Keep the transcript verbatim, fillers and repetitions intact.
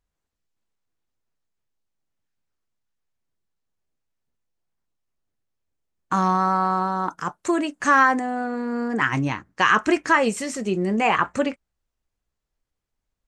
아, 아프리카는 아니야. 그러니까 아프리카에 있을 수도 있는데, 아프리,